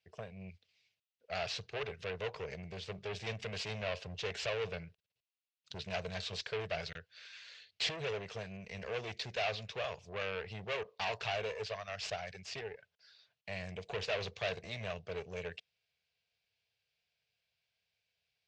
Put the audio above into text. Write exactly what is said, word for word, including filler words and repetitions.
Clinton uh, supported very vocally. I mean, there's the, there's the infamous email from Jake Sullivan, who's now the National Security Advisor, to Hillary Clinton in early two thousand twelve, where he wrote, "Al-Qaeda is on our side in Syria." And of course, that was a private email, but it later